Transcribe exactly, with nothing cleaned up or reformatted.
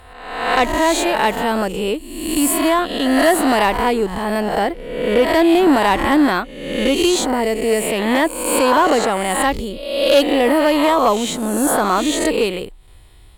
अठराशे अठरा मध्ये तिसऱ्या इंग्रज मराठा युद्धानंतर ब्रिटनने मराठ्यांना ब्रिटिश भारतीय सैन्यात सेवा बजावण्यासाठी एक लढवय्या वंश म्हणून समाविष्ट केले.